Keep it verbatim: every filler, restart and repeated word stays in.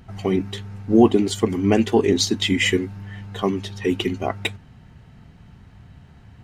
point, wardens from the mental institution come to take him back.